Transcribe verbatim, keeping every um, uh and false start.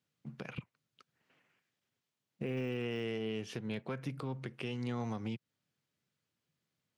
Un perro. Eh, semiacuático, pequeño, mamífero.